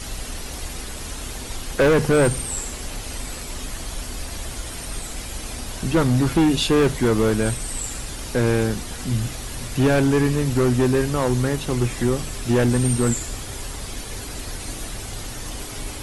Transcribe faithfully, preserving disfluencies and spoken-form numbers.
Evet evet. Hocam Luffy şey yapıyor böyle. Ee, diğerlerinin gölgelerini almaya çalışıyor. Diğerlerinin göl